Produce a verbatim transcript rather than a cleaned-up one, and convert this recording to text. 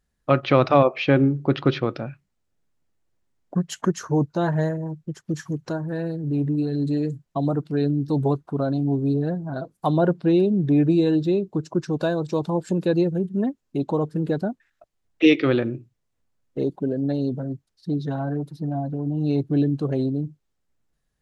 और चौथा ऑप्शन कुछ कुछ होता है। कुछ कुछ होता है। कुछ कुछ होता है। D D L J. अमर प्रेम तो बहुत पुरानी मूवी है। अ, अमर प्रेम, डी डी एल जे, कुछ कुछ होता है, और चौथा ऑप्शन क्या दिया भाई तुमने? एक और ऑप्शन क्या था? एक विलन। एक विलन नहीं भाई, किसी जा रहे हो किसी ना आ रहे हो, नहीं एक विलन तो है ही नहीं।